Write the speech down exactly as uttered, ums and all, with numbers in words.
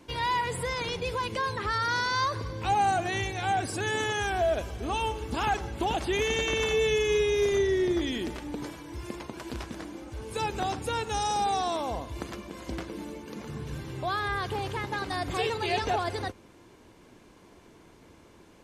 二四一定会更好。二零二四龙潭夺旗，赞哦赞哦！哇，可以看到呢，台中的烟火真的。